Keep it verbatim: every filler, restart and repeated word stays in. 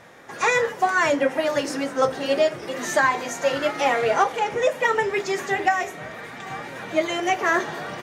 And find the relay switch located inside the stadium area. Okay, please come and register, guys. อย่าลืมนะคะ